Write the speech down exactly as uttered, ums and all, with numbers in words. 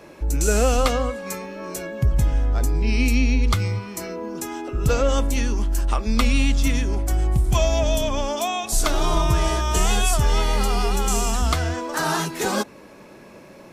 Love you, I need you. I love you, I need you. For so with this ring, I come.